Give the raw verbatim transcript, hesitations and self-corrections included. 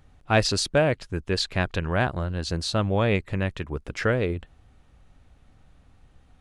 I suspect that this Captain Ratlin is in some way connected with the trade.